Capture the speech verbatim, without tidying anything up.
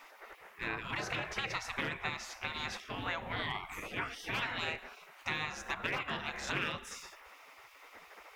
Uh, what is going to teach us about this in his holy word? How highly does the Bible exalt